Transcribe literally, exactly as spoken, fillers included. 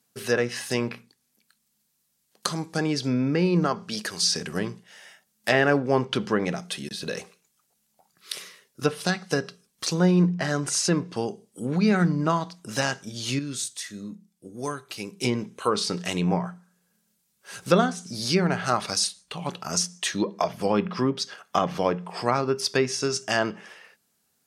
that I think companies may not be considering, and I want to bring it up to you today. The fact that plain and simple, we are not that used to working in person anymore. The last year and a half has taught us to avoid groups, avoid crowded spaces, and